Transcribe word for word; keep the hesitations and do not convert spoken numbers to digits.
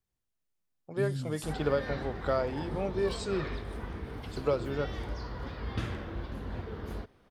Vamos ver, vamos ver quem que ele vai convocar aí. Vamos ver se, se o Brasil já